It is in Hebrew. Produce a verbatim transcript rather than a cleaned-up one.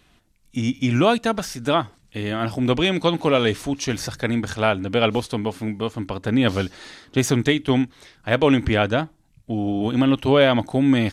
היא, היא לא הייתה בסדרה. אנחנו מדברים קודם כל על העיפות של שחקנים בכלל, נדבר על בוסטון באופן, באופן פרטני, אבל ג'ייסון טייטום היה באולימפיאדה, הוא, אם אני לא טועה, היה מקום